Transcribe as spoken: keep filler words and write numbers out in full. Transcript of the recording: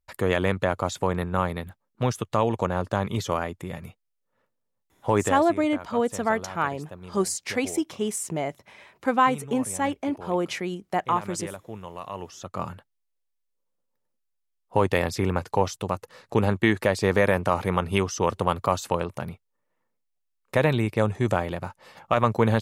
Ähkö ja lempeäkasvoinen nainen muistuttaa ulkonäöltään isoäitiäni. Celebrated poets of our time, host Tracy K. Smith, provides insight and poetry that offers vielä kunnolla alussakaan. Hoitajan silmät kostuvat, kun hän pyyhkäisee verentahriman hiussuortuvan kasvoiltani. Kädenliike on hyväilevä, aivan kuin hän